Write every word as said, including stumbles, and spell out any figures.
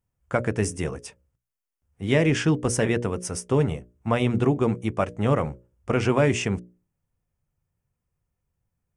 Как это сделать? Я решил посоветоваться с Тони, моим другом и партнером, проживающим